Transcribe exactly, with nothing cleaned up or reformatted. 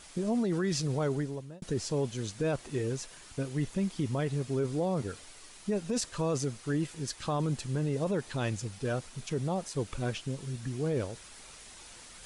The only reason why we lament a soldier's death is that we think he might have lived longer. Yet this cause of grief is common to many other kinds of death which are not so passionately bewailed.